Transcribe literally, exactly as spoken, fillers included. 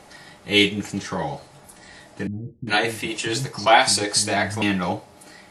Aid and control. The knife features the classic stacked handle